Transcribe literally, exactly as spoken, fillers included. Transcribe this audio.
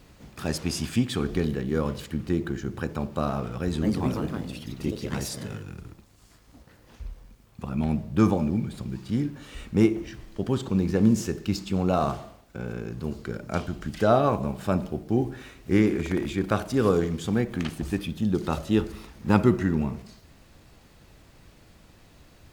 très spécifiques, sur lesquels d'ailleurs, difficultés que je ne prétends pas résoudre, résoudre euh, difficultés qui restent euh, vraiment devant nous, me semble-t-il. Mais je propose qu'on examine cette question-là euh, donc un peu plus tard, dans fin de propos, et je vais, je vais partir, euh, il me semblait que c'était peut-être utile de partir d'un peu plus loin.